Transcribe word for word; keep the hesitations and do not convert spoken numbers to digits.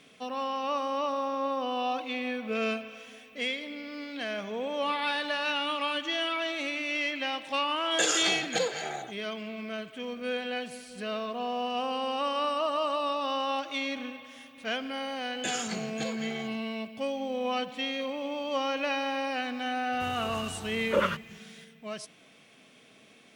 غرائب إنه على رجعه لقادر يوم تبلى السرائر فما له من قوة ولا ناصر.